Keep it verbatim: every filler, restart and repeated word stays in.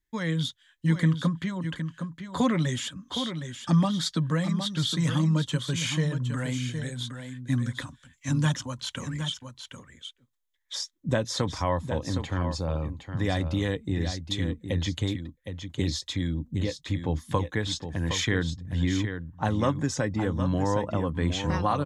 ways you can compute, you can compute correlations, correlations amongst the brains amongst to see how much of a shared brain there is in the company. And that's what stories, that's what stories do. That's so powerful That's in so terms powerful of in terms the idea of, is the idea to is educate, to educate, is to is get people to focused get people and a shared view. And a shared I love this idea I of moral idea elevation. Moral a lot of